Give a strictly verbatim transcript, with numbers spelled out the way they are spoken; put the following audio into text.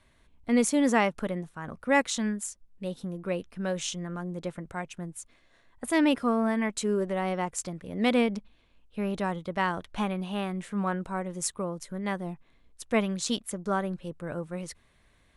And as soon as I have put in the final corrections, making a great commotion among the different parchments, a semicolon or two that I have accidentally omitted, here he darted about, pen in hand, from one part of the scroll to another, spreading sheets of blotting paper over his